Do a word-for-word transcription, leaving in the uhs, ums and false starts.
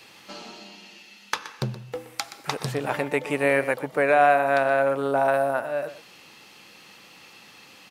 Pues si la gente quiere recuperar la...